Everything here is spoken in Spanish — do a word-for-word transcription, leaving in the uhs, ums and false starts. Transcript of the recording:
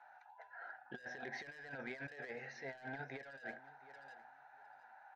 Las elecciones de noviembre de ese año dieron la victoria.